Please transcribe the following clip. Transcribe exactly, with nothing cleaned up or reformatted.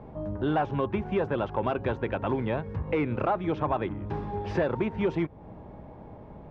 Las noticias de las comarcas de Cataluña en Radio Sabadell. Servicios y...